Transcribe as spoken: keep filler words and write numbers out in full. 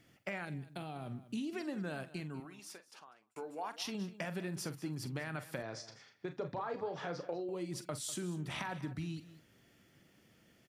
And um, even in the in recent times, we're watching evidence of things manifest that the Bible has always assumed had to be